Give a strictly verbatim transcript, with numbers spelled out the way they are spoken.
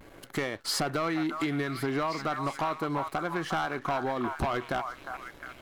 که صدای این انفجار در نقاط مختلف شهر کابل پایتخت